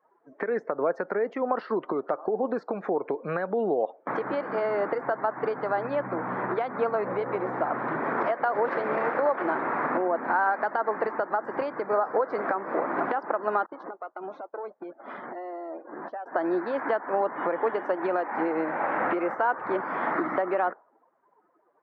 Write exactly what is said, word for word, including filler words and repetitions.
триста двадцять третьою маршруткою такого дискомфорту не було. Тепер э, триста двадцять третьего нету, я делаю две пересадки. Это очень неудобно, вот. А когда был триста двадцать третий, было очень комфортно. Сейчас проблематично, потому что тройки э, часто не ездят, вот, приходится делать э, пересадки и добираться.